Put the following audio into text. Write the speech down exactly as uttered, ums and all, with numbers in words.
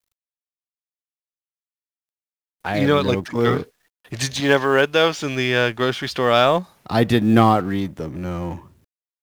I you know what? No like, clue. Did you never read those in the uh, grocery store aisle? I did not read them. No.